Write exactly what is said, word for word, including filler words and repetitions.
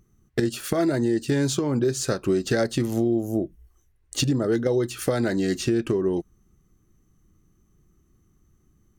Ekifaananyi eky'ensonda essatu ekya kivuuvu kiri mabega w'ekifaananyi ekyetooloovu.